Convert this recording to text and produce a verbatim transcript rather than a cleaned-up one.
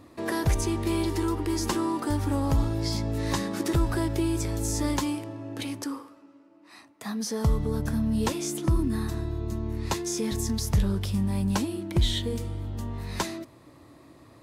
Как теперь друг без друга врозь вдруг обидятся, ведь приду. Там за облаком есть луна, сердцем строки на ней пиши.